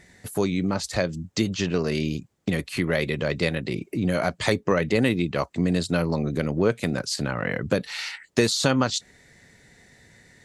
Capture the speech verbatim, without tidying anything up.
Therefore, you must have digitally, you know, curated identity. You know, a paper identity document is no longer going to work in that scenario. But there's so much